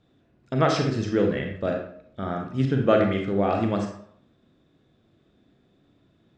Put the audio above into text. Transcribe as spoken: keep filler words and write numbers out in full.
I'm not sure if it's his real name, but um, he's been bugging me for a while. He wants